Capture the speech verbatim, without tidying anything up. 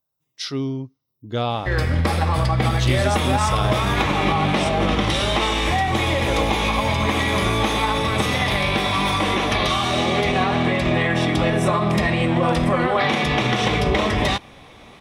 true God. Jesus inside.